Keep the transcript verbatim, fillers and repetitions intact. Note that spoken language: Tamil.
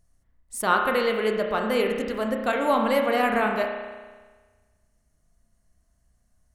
சாக்கடையில விழுந்த பந்தை எடுத்துட்டு வந்து கழுவாமலே விளையாடுறாங்க.